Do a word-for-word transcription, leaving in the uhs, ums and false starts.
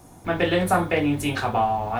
มันเป็นเรื่องจำเป็นจริงๆค่ะบอส